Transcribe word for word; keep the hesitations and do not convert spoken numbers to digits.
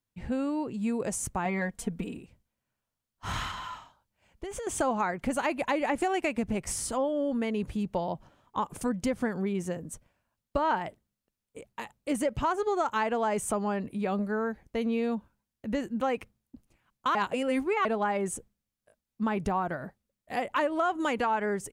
who you aspire to be. This is so hard because I, I, I feel like I could pick so many people uh, for different reasons. But is it possible to idolize someone younger than you? This, like, I, I re-idolize my daughter. I, I love my daughters